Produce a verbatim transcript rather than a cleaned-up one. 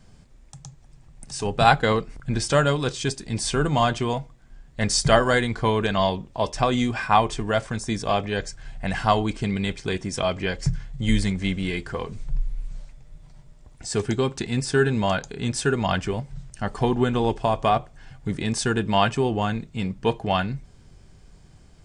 So we'll back out, and to start out, let's just insert a module and start writing code, and I'll, I'll tell you how to reference these objects and how we can manipulate these objects using V B A code. So if we go up to insert, and mod insert a module, our code window will pop up. We've inserted module one in book one.